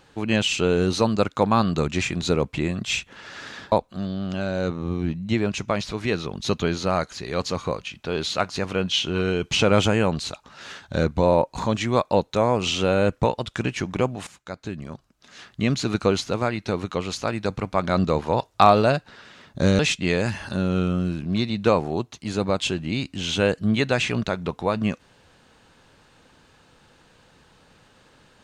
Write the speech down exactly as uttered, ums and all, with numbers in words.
Również Sonderkommando dziesięć zero pięć. O, nie wiem, czy Państwo wiedzą, co to jest za akcja i o co chodzi. To jest akcja wręcz przerażająca, bo chodziło o to, że po odkryciu grobów w Katyniu Niemcy wykorzystywali to, wykorzystali to propagandowo, ale wcześniej mieli dowód i zobaczyli, że nie da się tak dokładnie